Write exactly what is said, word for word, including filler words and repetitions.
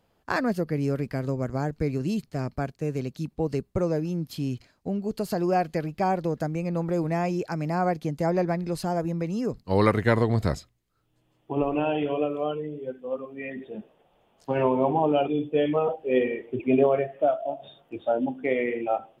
a nuestro querido Ricardo Barbar, periodista, parte del equipo de Pro Da Vinci. Un gusto saludarte, Ricardo, también en nombre de Unai Amenábar, quien te habla, Albani Lozada, bienvenido. Hola, Ricardo, ¿cómo estás? Hola, Unai, hola, Albani, y a toda la audiencia. Bueno, vamos a hablar de un tema eh, que tiene varias capas, que sabemos que la